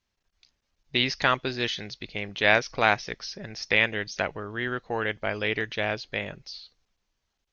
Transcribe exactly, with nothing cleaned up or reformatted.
These compositions became jazz classics and standards that were re-recorded by later jazz bands.